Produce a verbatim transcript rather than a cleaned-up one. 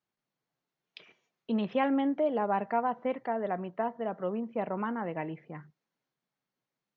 Inicialmente la abarcaba cerca de la mitad de la provincia romana de Galicia.